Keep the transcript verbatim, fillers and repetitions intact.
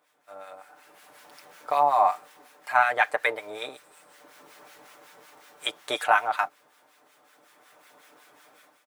เอ่อก็ถ้าอยากจะเป็นอย่างนี้อีกกี่ครั้งอะครับ